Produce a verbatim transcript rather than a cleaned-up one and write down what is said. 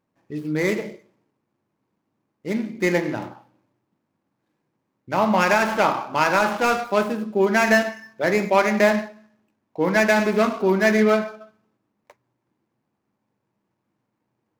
is made in Telangana. Now Maharashtra. Maharashtra first is Koyna Dam, very important dam. Koyna Dam is on Koyna River.